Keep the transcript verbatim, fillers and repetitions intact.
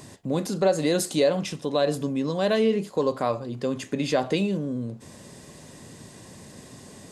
Muitos brasileiros que eram titulares do Milan era ele que colocava. Então, tipo, ele já tem um